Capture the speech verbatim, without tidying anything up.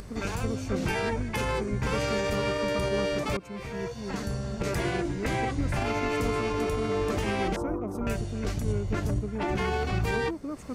Proszę, oczywiście nie natomiast jeśli są osoby, które więcej, a w zamian za to jest tak naprawdę więcej niż na przykład